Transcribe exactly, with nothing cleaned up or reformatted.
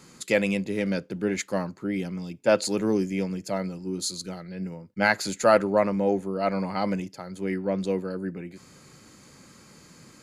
getting into him at the British Grand Prix. I mean, like, that's literally the only time that Lewis has gotten into him. Max has tried to run him over, I don't know how many times, where he runs over everybody.